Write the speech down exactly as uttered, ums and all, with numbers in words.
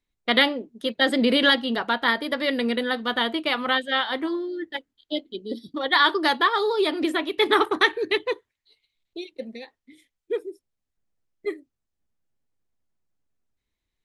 Kadang kita sendiri lagi nggak patah hati, tapi yang dengerin lagu patah hati kayak merasa, aduh sakit gitu. Padahal aku nggak tahu yang disakitin apa. Iya kan, Kak?